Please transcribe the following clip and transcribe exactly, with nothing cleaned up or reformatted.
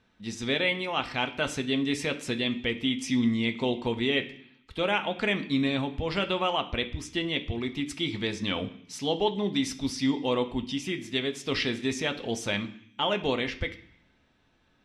Zverejnila Charta sedemdesiatsedem petíciu Niekoľko vied, ktorá okrem iného požadovala prepustenie politických väzňov, slobodnú diskusiu o roku devätnásťstošesťdesiatosem alebo rešpekt